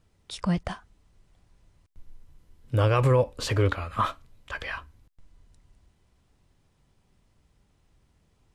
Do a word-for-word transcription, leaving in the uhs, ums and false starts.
聞こえた。長風呂してくるからな、拓也。